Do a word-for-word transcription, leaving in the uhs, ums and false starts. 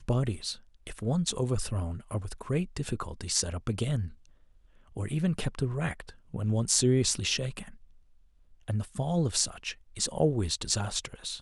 Bodies, if once overthrown, are with great difficulty set up again, or even kept erect when once seriously shaken, and the fall of such is always disastrous.